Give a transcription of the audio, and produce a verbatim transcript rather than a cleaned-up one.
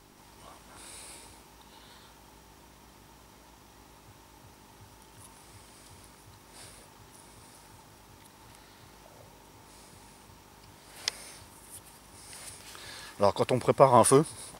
Alors quand on prépare un feu,